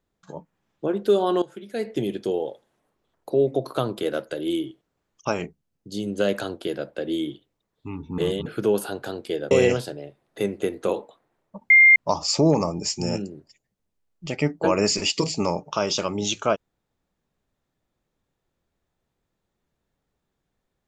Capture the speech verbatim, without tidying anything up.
か？割とあの振り返ってみると、広告関係だったり、はい。人材関係だったり、うん、うん、うん。えー不動産関係だったり、やりましえたね。点々と。ー、あ、そうなんですね。うん。じゃあ結構あれなですね。一つの会社が短い。